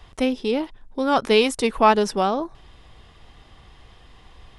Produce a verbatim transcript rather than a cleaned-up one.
They're here. Will not these do quite as well?